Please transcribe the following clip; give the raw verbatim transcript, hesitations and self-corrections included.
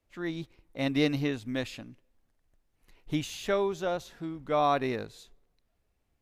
ministry and in his mission. He shows us who God is.